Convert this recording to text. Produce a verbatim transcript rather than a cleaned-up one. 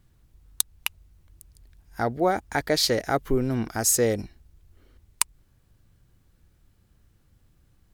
Aboa akahyɛ apron no mu asɛe no.